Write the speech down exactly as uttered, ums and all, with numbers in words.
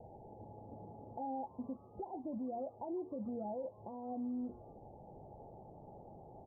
uh, just get a video, any video, um,